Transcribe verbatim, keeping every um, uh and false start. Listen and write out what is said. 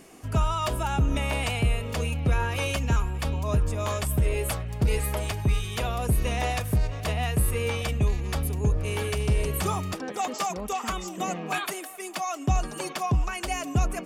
Government, we crying out for justice. Mysterious death, let's say no to it. Go, go, go, go, I'm not pointing finger, not legal minded, not a